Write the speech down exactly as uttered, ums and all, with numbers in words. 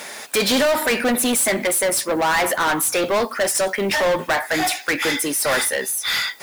Digital frequency synthesis relies on stable crystal-controlled reference frequency sources.